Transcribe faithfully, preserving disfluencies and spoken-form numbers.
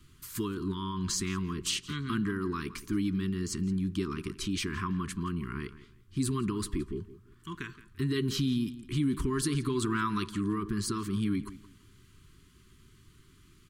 foot long sandwich mm-hmm. under like three minutes, and then you get like a t-shirt. How much money, right? He's one of those people. Okay. And then he he records it. He goes around like Europe and stuff, and he rec-